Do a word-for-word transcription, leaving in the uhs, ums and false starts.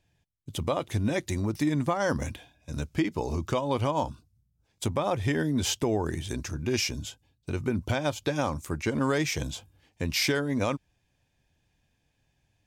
It's about connecting with the environment and the people who call it home. It's about hearing the stories and traditions that have been passed down for generations and sharing un-